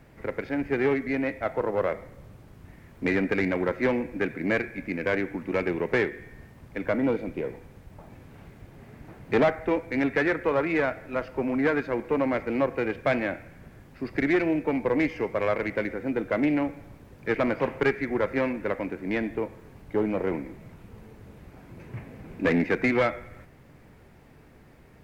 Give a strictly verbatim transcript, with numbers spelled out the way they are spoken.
Nuestra presencia de hoy viene a corroborar, mediante la inauguración del primer itinerario cultural europeo, el Camino de Santiago. El acto en el que ayer todavía las comunidades autónomas del norte de España suscribieron un compromiso para la revitalización del camino es la mejor prefiguración del acontecimiento que hoy nos reúne. La iniciativa